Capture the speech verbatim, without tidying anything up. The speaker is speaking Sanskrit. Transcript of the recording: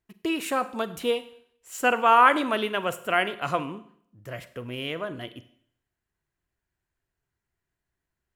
टी शाप् मध्ये सर्वाणि मलिनवस्त्राणि अहं द्रष्टुमेव न इच्छामि।